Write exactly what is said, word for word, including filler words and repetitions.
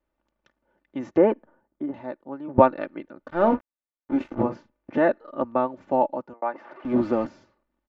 Instead, it had only one admin account, which was shared among four authorized users.